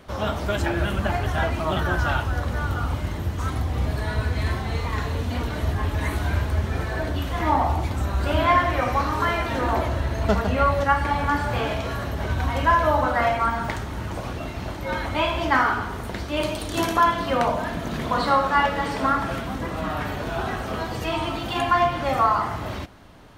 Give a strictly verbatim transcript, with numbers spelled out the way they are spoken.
多少？那么大，多少？一方、ジェイアール 横浜駅をご利用くださいましてありがとうございます。便利な指定席券売機をご紹介いたします。指定席券売機では